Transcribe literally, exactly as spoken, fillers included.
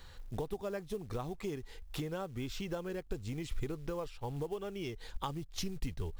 গতকাল একজন গ্রাহকের কেনা বেশি দামের একটা জিনিস ফেরত দেওয়ার সম্ভাবনা নিয়ে আমি চিন্তিত।